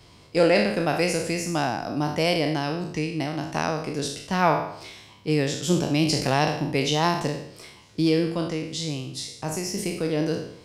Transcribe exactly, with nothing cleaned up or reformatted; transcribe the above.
Eu lembro que uma vez eu fiz uma matéria na U T I, né, o Natal aqui do hospital, eu, juntamente, é claro, com o pediatra, e eu encontrei, gente, às vezes você fica olhando